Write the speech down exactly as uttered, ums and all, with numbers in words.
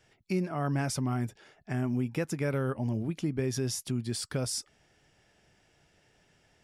in our mastermind, and we get together on a weekly basis to discuss